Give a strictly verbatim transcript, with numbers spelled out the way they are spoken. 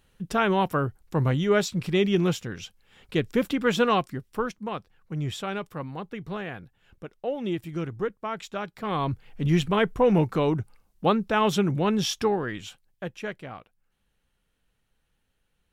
time offer for my U S and Canadian listeners. Get fifty percent off your first month when you sign up for a monthly plan, but only if you go to BritBox dot com and use my promo code one thousand one stories at checkout.